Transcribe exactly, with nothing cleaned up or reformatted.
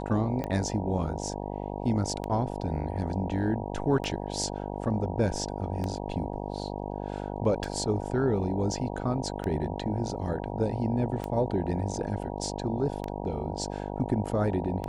strong as he was, he must often have endured tortures from the best of his pupils. But so thoroughly was he consecrated to his art that he never faltered in his efforts to lift those who confided in